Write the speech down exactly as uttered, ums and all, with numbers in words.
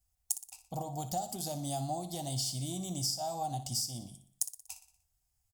Robo tatu za mia moja na ishirini ni sawa na tisini.